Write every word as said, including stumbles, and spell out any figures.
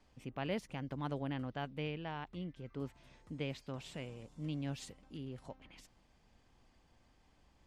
municipales que han tomado buena nota de la inquietud de estos eh, niños y jóvenes.